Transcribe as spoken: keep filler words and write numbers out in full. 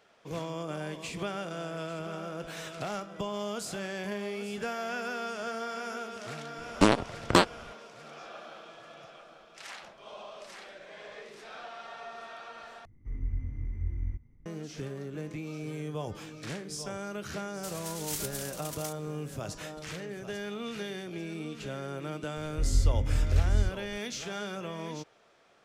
الله اکبر عباس حیدر دل دیوان سر خراب ابوالفضل که دل نمی کند از ساغر شراب